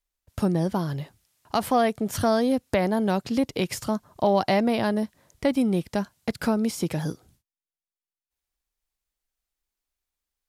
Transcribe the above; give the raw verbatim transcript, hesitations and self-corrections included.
på madvarerne. Og Frederik den tredje bander nok lidt ekstra over amagerne, da de nægter at komme i sikkerhed.